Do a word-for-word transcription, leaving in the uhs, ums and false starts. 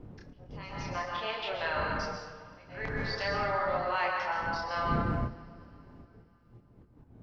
Contains nicandranones, a group of steroidal ligands known